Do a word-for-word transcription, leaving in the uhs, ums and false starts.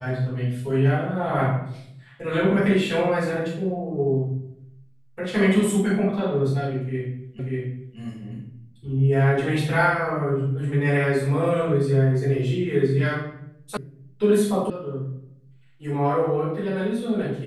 também, que foi a... Eu não lembro como é que ele chama, mas era tipo praticamente um supercomputador, sabe? Que, que, que ia administrar os, os minerais humanos e as energias e a, todo esse fator. E uma hora ou outra ele analisou, né?